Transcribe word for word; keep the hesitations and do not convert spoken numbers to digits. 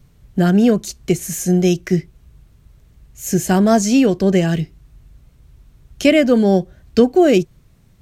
波を切って進んでいく。凄まじい音である。けれども、どこへ行